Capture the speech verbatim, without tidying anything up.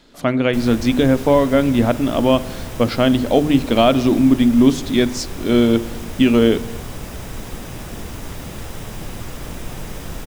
Frankreich ist als Sieger hervorgegangen, die hatten aber wahrscheinlich auch nicht gerade so unbedingt Lust, jetzt äh, ihre